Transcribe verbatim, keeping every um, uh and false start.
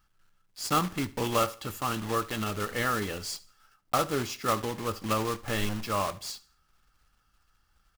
Some people left to find work in other areas. Others struggled with lower-paying jobs.